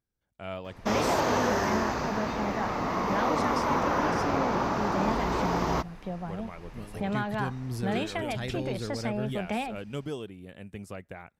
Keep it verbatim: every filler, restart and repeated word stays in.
呃like this. ပြောပါ What am I looking for? မြန်မာက Malaysian နဲ့ထိတွေ့ဆက်ဆံရေးကို Yes, uh, nobility and things like that.